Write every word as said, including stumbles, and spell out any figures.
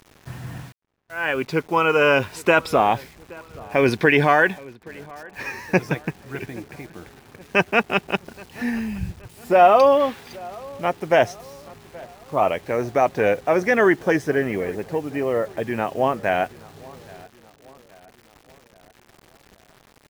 All right, we took one of the steps off. How was it? Pretty hard? It was pretty hard. It was like ripping paper. So, not the best product. I was about to, I was going to replace it anyways. I told the dealer I do not want that.